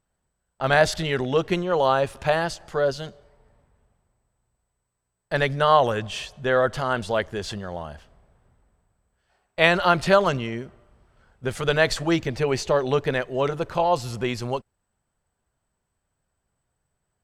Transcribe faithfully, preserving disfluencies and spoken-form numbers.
I'm asking you to look in your life, past, present, and acknowledge there are times like this in your life. And I'm telling you that for the next week, until we start looking at what are the causes of these and what